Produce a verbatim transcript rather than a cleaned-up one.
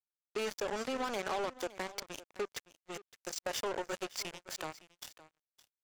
He is the only one in all of Japan to be equipped with the special overhead seating storage.